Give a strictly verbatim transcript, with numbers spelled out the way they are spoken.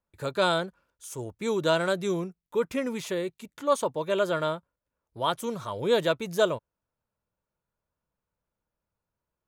लेखकान सोंपीं उदाहरणां दिवन कठीण विशय कितलो सोंपो केला जाणा, वाचून हांवूय अजापीत जालों.